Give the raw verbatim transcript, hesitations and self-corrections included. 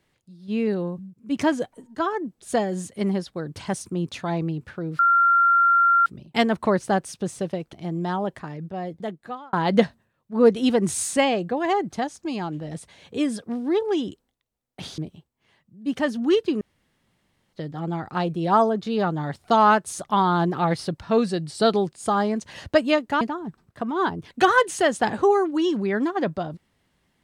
you, because God says in his word, test me, try me, prove me. And of course, that's specific in Malachi, but the God would even say, go ahead, test me on this, is really me. Because we do on our ideology, on our thoughts, on our supposed subtle science, but yet God, on, come on. God says that. Who are we? We are not above